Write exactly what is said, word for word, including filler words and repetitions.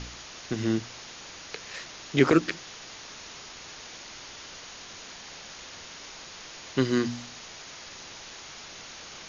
Ujú. Yo creo que... ujú.